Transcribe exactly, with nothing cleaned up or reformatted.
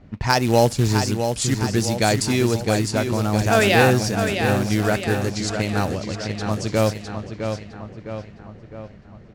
Patty Walters Patty is a Walters super busy, busy guy too with what he's got going on with As It Is, and oh, yeah. you know, a new record oh, yeah. that just came out what like six months ago. Six months ago. Six months ago.